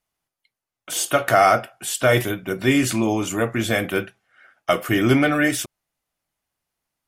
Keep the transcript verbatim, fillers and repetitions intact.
Stuckart stated that these laws represented a preliminary